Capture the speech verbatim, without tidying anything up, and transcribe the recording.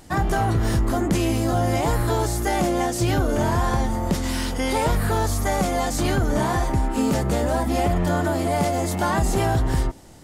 Contigo lejos de la ciudad, lejos de la ciudad, y ya te lo advierto, no iré despacio.